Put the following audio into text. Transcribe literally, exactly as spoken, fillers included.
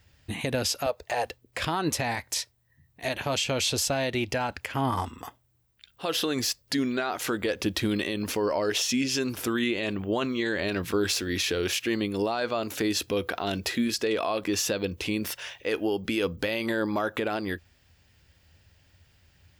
Hit us up at contact at hush hush society dot com. Hushlings, do not forget to tune in for our season three and one year anniversary show streaming live on Facebook on Tuesday, August seventeenth. It will be a banger. Mark it on your